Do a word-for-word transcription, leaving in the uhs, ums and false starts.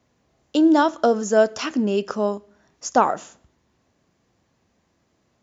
Enough of the technical stuff.